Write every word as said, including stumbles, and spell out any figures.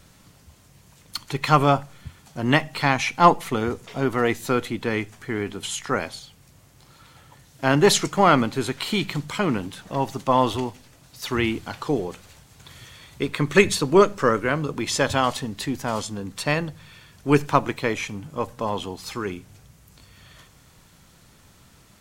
to cover a net cash outflow over a thirty-day period of stress. And this requirement is a key component of the Basel three Accord. It completes the work programme that we set out in two thousand ten with publication of Basel three.